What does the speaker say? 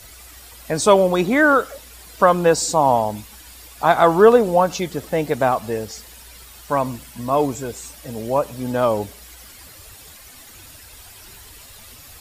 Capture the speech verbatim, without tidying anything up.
And so when we hear from this psalm, I, I really want you to think about this from Moses and what you know.